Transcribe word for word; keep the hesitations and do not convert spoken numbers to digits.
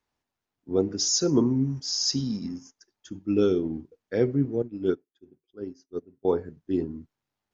When the simum ceased to blow, every one looked to the place where the boy had been.